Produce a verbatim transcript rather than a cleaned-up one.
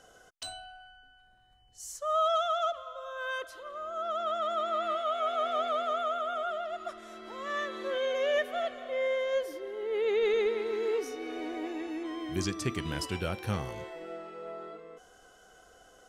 Visit Ticketmaster dot com.